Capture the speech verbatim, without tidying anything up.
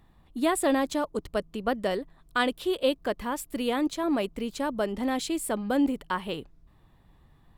या सणाच्या उत्पत्तीबद्दल आणखी एक कथा स्त्रियांच्या मैत्रीच्या बंधनाशी संबंधित आहे.